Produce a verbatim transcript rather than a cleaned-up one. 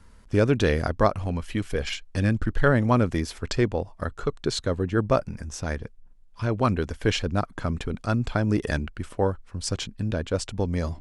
The other day I brought home a few fish, and in preparing one of these for table, our cook discovered your button inside it. I wonder the fish had not come to an untimely end before from such an indigestible meal.